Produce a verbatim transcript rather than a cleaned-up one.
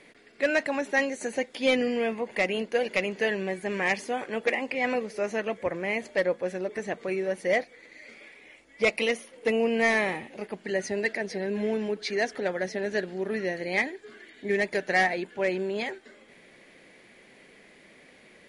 ¿Qué onda? ¿Cómo están? Ya estás aquí en un nuevo Carinto, el Carinto del mes de marzo. No crean que ya me gustó hacerlo por mes, pero pues es lo que se ha podido hacer, ya que les tengo una recopilación de canciones muy muy chidas, colaboraciones del Burro y de Adrián, y una que otra ahí por ahí mía.